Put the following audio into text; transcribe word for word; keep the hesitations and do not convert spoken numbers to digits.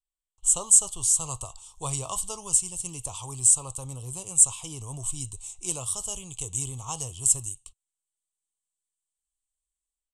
صلصة السلطة، وهي أفضل وسيلة لتحويل السلطة من غذاء صحي ومفيد إلى خطر كبير على جسدك.